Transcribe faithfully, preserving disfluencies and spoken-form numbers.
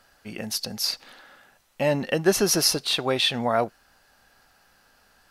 instance. And, and this is a situation where I